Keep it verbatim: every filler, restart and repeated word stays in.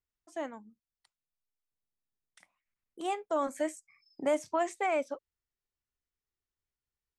se enoja. Y entonces, después de eso,